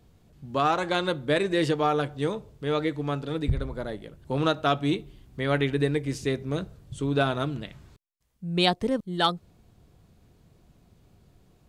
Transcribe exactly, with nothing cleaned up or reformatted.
බාර ගන්න බැරි දේශපාලඥයෝ මේ වගේ කුමන්ත්‍රණ දිගටම කරයි කියලා. කොහොමුණත් අපි මේවට ඉඩ දෙන්න කිසිසේත්ම සූදානම් නැහැ. මේ අතර ලං